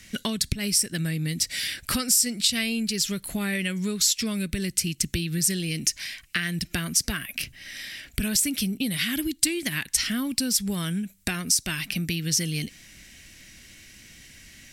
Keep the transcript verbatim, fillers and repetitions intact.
an odd place at the moment. Constant change is requiring a real strong ability to be resilient and bounce back. But I was thinking, you know, how do we do that? How does one bounce back and be resilient?